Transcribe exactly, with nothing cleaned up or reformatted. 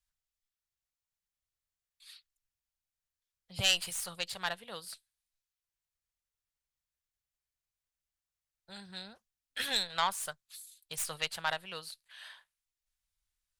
Gente, esse sorvete é maravilhoso. Uhum. Nossa, esse sorvete é maravilhoso.